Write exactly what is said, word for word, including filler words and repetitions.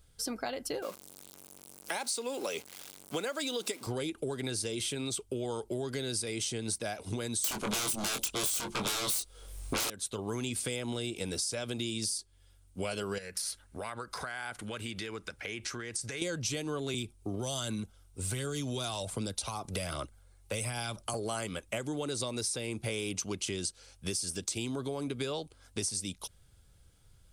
some credit too. Absolutely. Whenever you look at great organizations or organizations that win Super Bowls, multiple Super Bowls, whether it's the Rooney family in the seventies, whether it's Robert Kraft, what he did with the Patriots, they are generally run very well from the top down. They have alignment. Everyone is on the same page, which is this is the team we're going to build. This is the